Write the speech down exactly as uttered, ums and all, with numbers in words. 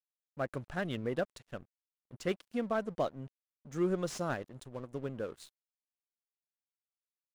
My companion made up to him, and taking him by the button, drew him aside into one of the windows.